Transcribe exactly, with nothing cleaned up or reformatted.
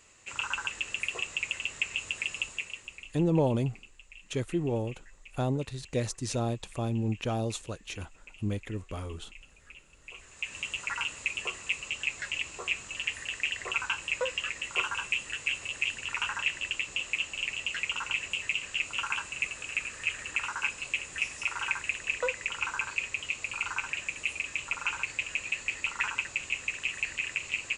In the morning, Geoffrey Ward found that his guest desired to find one Giles Fletcher, a maker of bows.